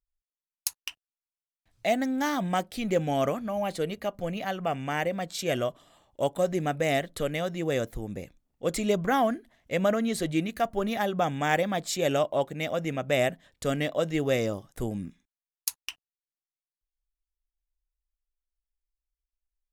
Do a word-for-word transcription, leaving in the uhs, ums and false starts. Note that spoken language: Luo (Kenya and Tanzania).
En ng'a ma kinde moro nowacho ni kapo ni albam mare machielo ok odhi maber to ne odhi weyo thumbe? Otile Brown ema nonyiso ji ni kapo ni albam mare machielo ok ne odhi maber to ne odhi weyo thum.